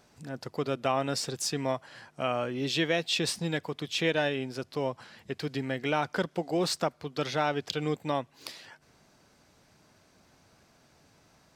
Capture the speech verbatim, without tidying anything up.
Tako da danes recimo je že več jasnine kot včeraj in zato je tudi megla kar pogosta po državi trenutno.